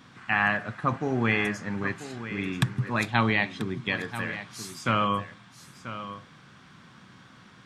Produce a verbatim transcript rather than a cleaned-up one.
at a couple ways in which we, like how we actually get it there. So, so